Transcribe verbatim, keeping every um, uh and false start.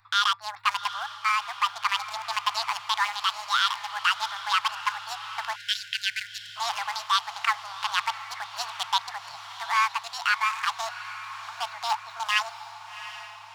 आती है उसका मतलब वो जो पैसे कमाने के लिए उनके मतलब ये पेट्रोल में डालिए या ऐड वो डालते हैं तो उनको यहाँ पर इनकम होती है। तो वो नए लोगों ने पैर को देखा उसकी इनकम यहाँ पर ठीक होती है, इससे पैसिव होती है। तो कभी भी आप ऐसे उनसे छूटे इसमें ना आए।